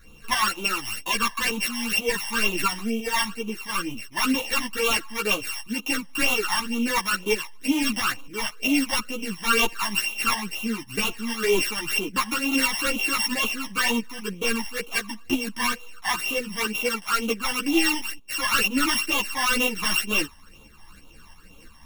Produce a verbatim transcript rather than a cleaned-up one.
Partner, other countries who are friends and who want to be friends. When they interact with us, you can tell and we know that they're eager. They're eager to develop and strengthen that relationship. But the relationship must be done to the benefit of the people of Saint Vincent and the Grenadines. So as Minister of Foreign Investment,